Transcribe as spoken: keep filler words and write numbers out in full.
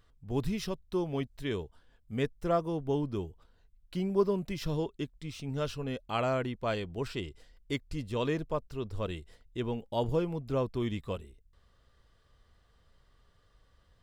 বোধিসত্ত্ব মৈত্রেয়, মেত্রাগো বৌদো কিংবদন্তি সহ একটি সিংহাসনে আড়াআড়ি পায়ে বসে একটি জলের পাত্র ধরে এবং অভয় মুদ্রাও তৈরি করে।